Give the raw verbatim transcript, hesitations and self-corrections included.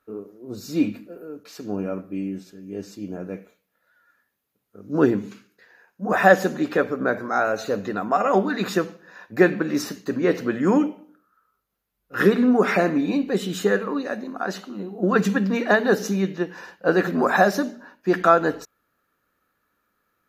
الزيق قسموا يا ربي ياسين هذاك. المهم محاسب اللي كان معك مع شاف دين عمارة هو اللي كشف، قال بلي ستمية مليون غير المحاميين باش يشارعوا، يعني ما عرفتش شكون هو. جبدني انا السيد هذاك المحاسب في قناه